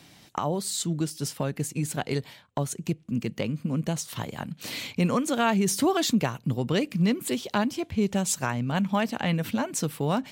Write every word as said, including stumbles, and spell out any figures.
Auszuges des Volkes Israel aus Ägypten gedenken und das feiern. In unserer historischen Gartenrubrik nimmt sich Antje Peters-Reimann heute eine Pflanze vor,